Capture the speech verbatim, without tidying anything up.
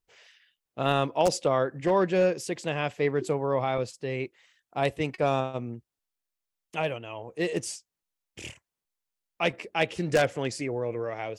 Um, I'll start. Georgia, six and a half favorites over Ohio State. I think, um, I don't know. It, it's, I, I can definitely see a world where Ohio,